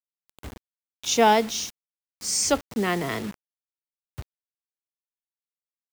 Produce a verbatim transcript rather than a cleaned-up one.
Judge Suknanan.